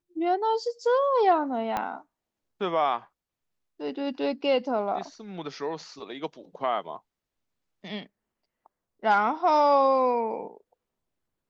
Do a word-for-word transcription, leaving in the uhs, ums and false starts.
原来是这样的呀。对吧？对对对，get 第了。四幕的时候死了一个捕快嘛，嗯，然后